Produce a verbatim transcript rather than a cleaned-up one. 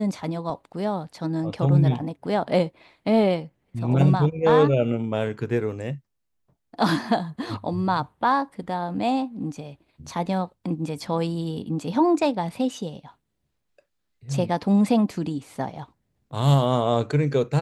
자녀가 없고요. 저는 아, 결혼을 동물. 안 했고요. 예, 예. 그래서 난 엄마, 아빠, 동료라는 말 그대로네. 엄마, 아빠, 그 다음에 이제 자녀, 이제 저희 이제 형제가 셋이에요. 형. 제가 동생 둘이 있어요. 아, 아, 아, 그러니까 다